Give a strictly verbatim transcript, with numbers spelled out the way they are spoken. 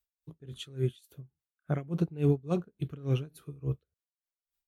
перед человечеством, а работать на его благо и продолжать свой род.